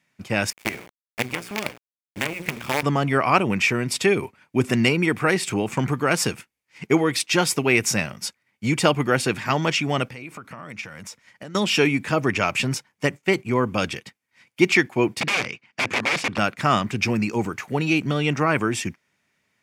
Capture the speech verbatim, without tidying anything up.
Cast Q. And guess what? Now you can call them on your auto insurance too with the Name Your Price tool from Progressive. It works just the way it sounds. You tell Progressive how much you want to pay for car insurance, and they'll show you coverage options that fit your budget. Get your quote today at Progressive dot com to join the over twenty-eight million drivers who